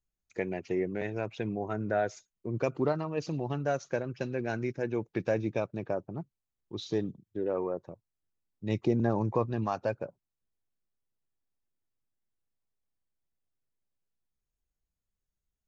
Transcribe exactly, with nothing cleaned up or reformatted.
करना चाहिए मेरे हिसाब से। मोहनदास, उनका पूरा नाम वैसे मोहनदास करमचंद गांधी था, जो पिताजी का आपने कहा था ना, उससे जुड़ा हुआ था। लेकिन उनको अपने माता का।